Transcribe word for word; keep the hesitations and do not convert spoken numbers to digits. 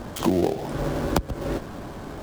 school.